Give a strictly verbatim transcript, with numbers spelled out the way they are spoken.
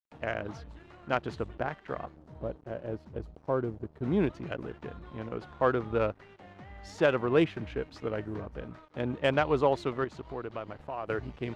as not just a backdrop, but as as part of the community I lived in, you know, as part of the set of relationships that I grew up in. And and that was also very supported by my father. He came